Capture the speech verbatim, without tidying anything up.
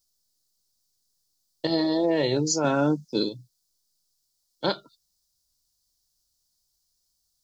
É, exato. Ah,